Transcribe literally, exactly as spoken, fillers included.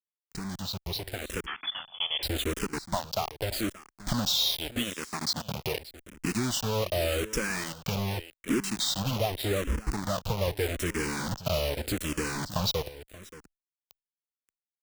就是不是太特别所以说特别是爆炸，但是他们实力的方式很对，也就是说呃在跟尤其实力上是要碰到碰到跟这个呃自己的防守